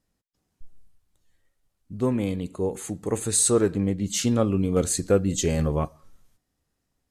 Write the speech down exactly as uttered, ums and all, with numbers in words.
Domenico fu professore di medicina all'Università di Genova.